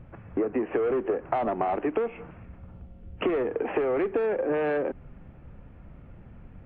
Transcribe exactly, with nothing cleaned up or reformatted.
γιατί θεωρείται αναμάρτητος και θεωρείται ε,